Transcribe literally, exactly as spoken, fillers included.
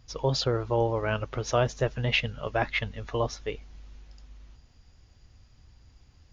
also revolve around a precise definition of action in philosophy.